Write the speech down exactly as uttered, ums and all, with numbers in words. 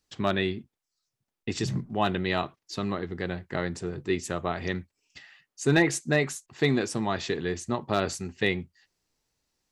money. He's just winding me up. So I'm not even going to go into the detail about him. So the next, next thing that's on my shit list, not person, thing,